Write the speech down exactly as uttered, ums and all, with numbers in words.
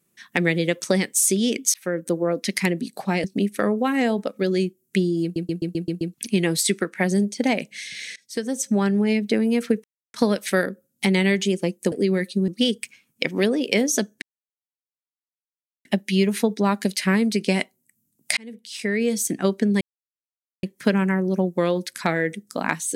I'm ready to plant seeds for the world to kind of be quiet with me for a while, but really be, you know, super present today. So that's one way of doing it. If we pull it for an energy like the working week, it really is a, a beautiful block of time to get kind of curious and open, like, like put on our little world card glasses